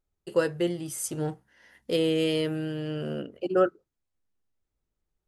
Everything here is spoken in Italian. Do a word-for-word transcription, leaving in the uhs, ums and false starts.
è bellissimo. E, mm, e lo-